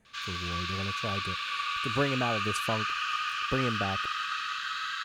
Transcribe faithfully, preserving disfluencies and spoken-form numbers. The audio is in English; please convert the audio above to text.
for Roy. They're going to try to, to bring him out of this funk, bring him back.